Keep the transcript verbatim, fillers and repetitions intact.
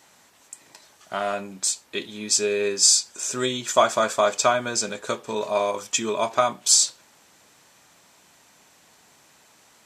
and it uses three five five five timers and a couple of dual op amps.